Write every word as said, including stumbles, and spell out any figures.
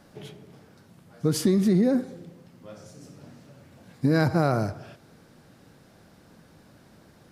Was sehen Sie hier? Ja.